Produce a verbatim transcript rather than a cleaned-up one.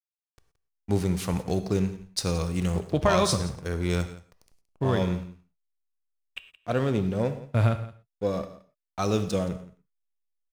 moving from Oakland to, you know, what part Boston of Oakland area. Where um, I don't really know, uh-huh. but I lived on